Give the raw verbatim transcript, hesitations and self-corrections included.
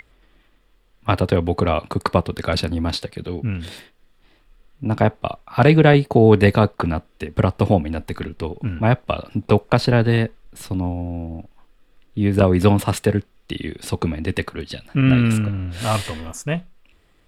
まあ、例えば僕らクックパッドって会社にいましたけど、うん、なんかやっぱあれぐらいこうでかくなってプラットフォームになってくると、うん、まあ、やっぱどっかしらでそのユーザーを依存させてるっていう側面出てくるじゃないですか。うん、あると思いますね。